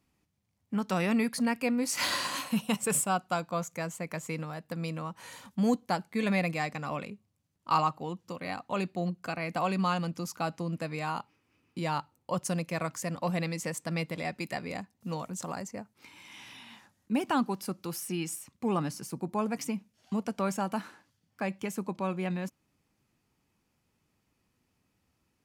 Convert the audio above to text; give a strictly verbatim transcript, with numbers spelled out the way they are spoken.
No toi on yksi näkemys ja se saattaa koskea sekä sinua että minua, mutta kyllä meidänkin aikana oli alakulttuuria, oli punkkareita, oli maailmantuskaa tuntevia ja otsonikerroksen ohenemisesta meteliä pitäviä nuorisolaisia. Meitä on kutsuttu siis pullamössösukupolveksi, mutta toisaalta kaikkia sukupolvia myös.